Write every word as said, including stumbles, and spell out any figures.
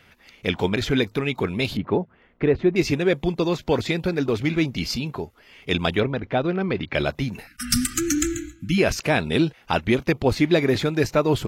El comercio electrónico en México creció diecinueve punto dos por ciento en el dos mil veinticinco, el mayor mercado en América Latina. Díaz-Canel advierte posible agresión de Estados